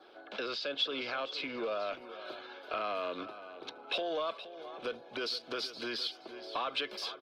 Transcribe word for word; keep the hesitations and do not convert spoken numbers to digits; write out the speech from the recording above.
is essentially how to uh, um, pull up the, this this this object